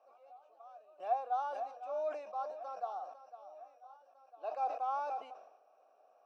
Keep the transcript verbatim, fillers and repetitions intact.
है राज निचोड़ इबादतां दा लगातार दी